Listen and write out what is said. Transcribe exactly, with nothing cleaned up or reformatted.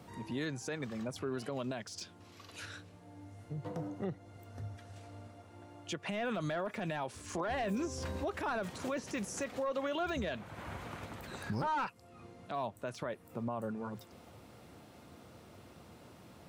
If you didn't say anything, that's where he was going next. Japan and America now friends? What kind of twisted, sick world are we living in? What? Ah! Oh, that's right. The modern world.